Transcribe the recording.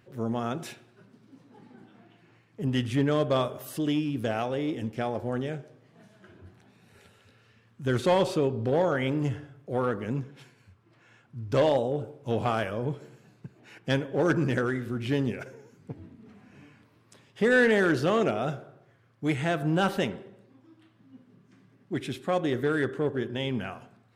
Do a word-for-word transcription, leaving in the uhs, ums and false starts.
Vermont. And did you know about Flea Valley in California? There's also Boring, Oregon, Dull, Ohio, and Ordinary, Virginia. Here in Arizona, we have nothing, which is probably a very appropriate name now.